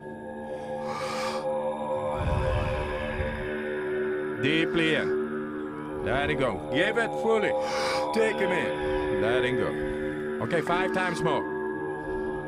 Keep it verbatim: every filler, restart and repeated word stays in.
Deeply in. Letting go. Give it fully. Take him in. Letting go. Okay, five times more.